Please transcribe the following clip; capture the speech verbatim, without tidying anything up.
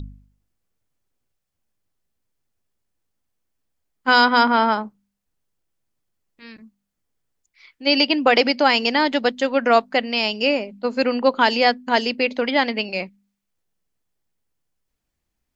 हाँ हाँ हाँ हाँ। हम्म। नहीं लेकिन बड़े भी तो आएंगे ना, जो बच्चों को ड्रॉप करने आएंगे, तो फिर उनको खाली हाथ खाली पेट थोड़ी जाने देंगे।